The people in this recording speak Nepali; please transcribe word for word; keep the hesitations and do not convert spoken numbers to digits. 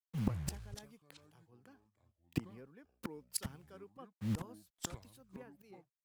बच्चाका लागि खाता खोल्दा तिनीहरूले प्रोत्साहनका रूपमा दस प्रतिशत ब्याज दिए।